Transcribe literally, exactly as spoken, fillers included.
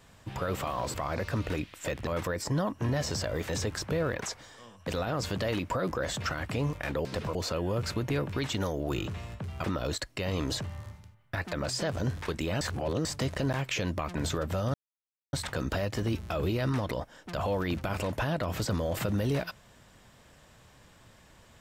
Profiles provide a complete fit, however it's not necessary for this experience. It allows for daily progress tracking and also works with the original Wii for most games. At number seven, with the Askwallen stick and action buttons reversed compared to the O E M model, the Hori Battle Pad offers a more familiar